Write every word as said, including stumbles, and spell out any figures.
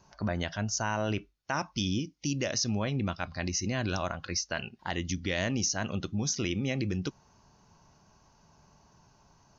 kebanyakan salib. Tapi tidak semua yang dimakamkan di sini adalah orang Kristen. Ada juga nisan untuk Muslim yang dibentuk